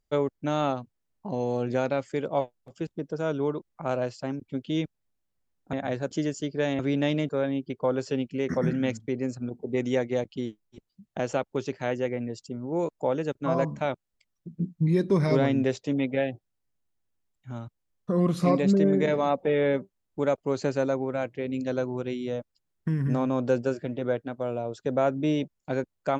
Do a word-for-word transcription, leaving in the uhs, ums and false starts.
पे उठना और ज़्यादा फिर ऑफिस पे इतना सारा लोड आ रहा है इस टाइम, क्योंकि ऐसा चीज़ें सीख रहे हैं अभी नई नई, तो नहीं कि कॉलेज से निकले, कॉलेज में एक्सपीरियंस हम लोग को दे दिया गया कि ऐसा आपको सिखाया जाएगा इंडस्ट्री में। वो कॉलेज अपना अलग हाँ, था। ये तो है पूरा भाई। इंडस्ट्री में गए। हाँ। और साथ इंडस्ट्री में गए, में। वहाँ पे पूरा प्रोसेस अलग हो रहा है, ट्रेनिंग अलग हो रही है। हम्म नौ हम्म। नौ दस दस घंटे बैठना पड़ रहा है, उसके बाद भी अगर काम